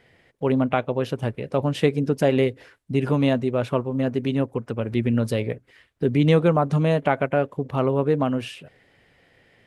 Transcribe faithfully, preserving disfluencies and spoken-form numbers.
পরিমাণ টাকা পয়সা থাকে, তখন সে কিন্তু চাইলে দীর্ঘমেয়াদী বা স্বল্প মেয়াদী বিনিয়োগ করতে পারে বিভিন্ন জায়গায়। তো বিনিয়োগের মাধ্যমে টাকাটা খুব ভালোভাবে মানুষ